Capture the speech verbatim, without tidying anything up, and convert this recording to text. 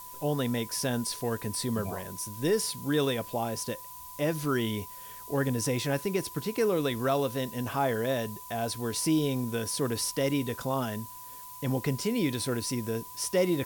only makes sense for consumer yeah. brands. This really applies to every organization. I think it's particularly relevant in higher ed as we're seeing the sort of steady decline, and we'll continue to sort of see the steady decline